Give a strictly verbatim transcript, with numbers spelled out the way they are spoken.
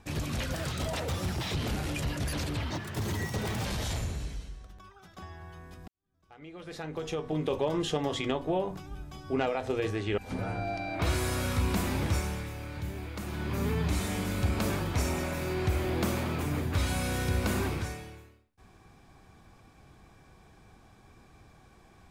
Amigos de sancocho punto com, somos Inocuo. Un abrazo desde Girona.